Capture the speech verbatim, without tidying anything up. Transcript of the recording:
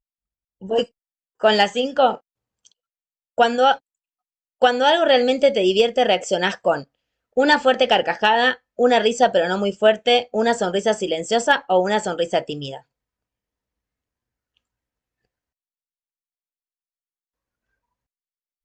Voy con las cinco. Cuando, cuando algo realmente te divierte, reaccionás con una fuerte carcajada, una risa pero no muy fuerte, una sonrisa silenciosa o una sonrisa tímida.